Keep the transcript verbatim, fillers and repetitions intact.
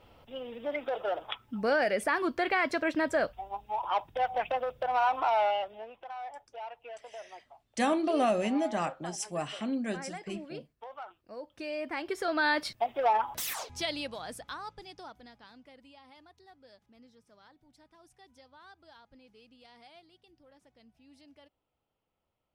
Engineering करतो madam. बरं, सांग उत्तर काय आजच्या प्रश्नाचं? आजच्या प्रश्नाचं उत्तर मॅडम मूवीचं नाव आहे प्यार किया तो डरना क्यों. Down below in the darkness were hundreds of people. Okay, thank you so much. चलिए बॉस, आपने तो अपना काम कर दिया है. मतलब मैंने जो सवाल पूछा था उसका जवाब आपने दे दिया है, लेकिन थोड़ा सा कंफ्यूजन कर